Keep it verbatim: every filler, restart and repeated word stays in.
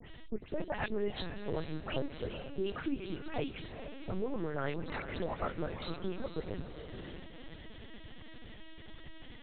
With this average volume constant, the increasing pace, and Wilma and I were taxing our utmost to keep up with him.